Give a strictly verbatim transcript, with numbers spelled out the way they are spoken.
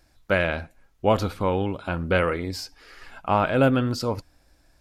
bear, waterfowl and berries are elements of